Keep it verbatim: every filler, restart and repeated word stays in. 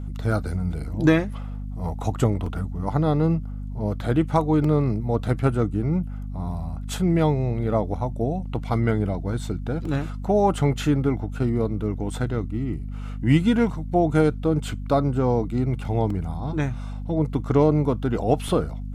돼야 되는데요. 네. 어, 걱정도 되고요. 하나는 어, 대립하고 있는 뭐 대표적인 어, 친명이라고 하고 또 반명이라고 했을 때 네. 그 정치인들, 국회의원들 그 세력이 위기를 극복했던 집단적인 경험이나 네. 혹은 또 그런 것들이 없어요.